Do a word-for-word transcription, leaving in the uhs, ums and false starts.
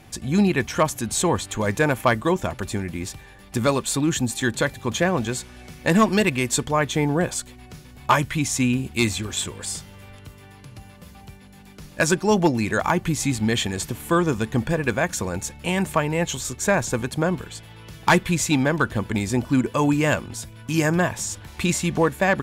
You need a trusted source to identify growth opportunities, develop solutions to your technical challenges, and help mitigate supply chain risk. I P C is your source. As a global leader, I P C's mission is to further the competitive excellence and financial success of its members. I P C member companies include O E Ms, E M S, P C board fabricators,